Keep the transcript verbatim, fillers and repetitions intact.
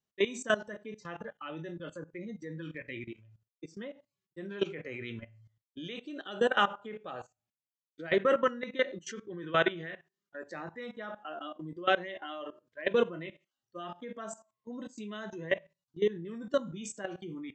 तेईस साल तक के छात्र आवेदन कर सकते हैं जनरल कैटेगरी में, इसमें जनरल कैटेगरी में। लेकिन अगर आपके पास ड्राइवर बनने के इच्छुक उम्मीदवारी है, चाहते हैं कि आप उम्मीदवार हैं और ड्राइवर बने, तो आपके पास उम्र सीमा जो है ये न्यूनतम बीस साल की होनी